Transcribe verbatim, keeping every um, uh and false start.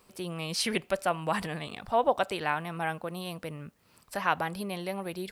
จริงในชีวิตประจำวันอะไรเงี้ยเพราะว่าปกติแล้วเนี่ยมารังโกนี่เองเป็นสถาบันที่เน้นเรื่อง ready